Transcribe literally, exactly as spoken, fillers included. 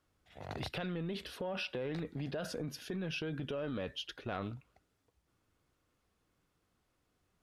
Ich kann mir nicht vorstellen, wie das ins Finnische gedolmetscht klang.